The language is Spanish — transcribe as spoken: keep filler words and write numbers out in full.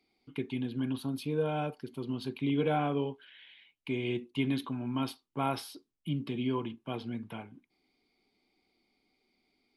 que tienes menos ansiedad, que estás más equilibrado, que tienes como más paz interior y paz mental.